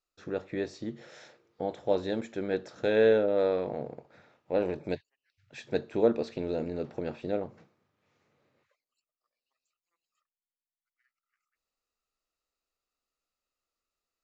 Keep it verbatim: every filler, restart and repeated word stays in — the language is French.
sous l'R Q S I. En troisième, je te mettrais. euh, en- Ouais, je vais te mettre, je vais te mettre Tourelle parce qu'il nous a amené notre première finale, hein.